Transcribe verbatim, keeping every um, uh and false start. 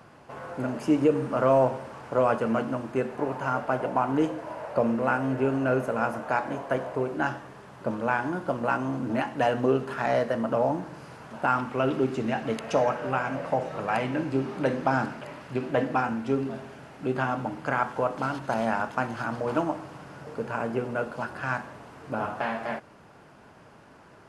nông xì dâm rò rò cho mấy nông tiệt pro tha bay cho bọn đi cầm lăng dương nơi sả la sằng cát đi tách tuổi na cầm lăng cầm lăng nẹt đại mưa thay tại mà đón tam lấy đôi chỉ nẹt để chọt lan khóc lại nó dương đánh bàn dương đánh bàn dương đôi tha bằng crab quạt bán tại à pan hà mồi đúng không cứ tha dương nơi khạc khát bà